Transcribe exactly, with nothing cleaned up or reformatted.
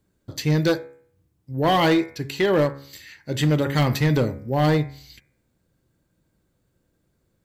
Tanda Y Takara at gmail dot com. Tanda Y